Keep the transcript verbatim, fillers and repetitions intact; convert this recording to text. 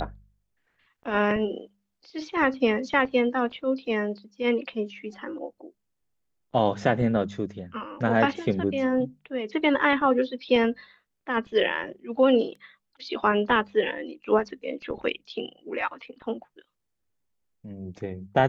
嗯，是夏天，夏天到秋天之间你可以去采蘑菇。哦，夏天到秋天，嗯，那还我发现这挺不，边对这边的爱好就是偏大自然。如果你不喜欢大自然，你住在这边就会挺无聊、挺痛苦的。嗯，对，大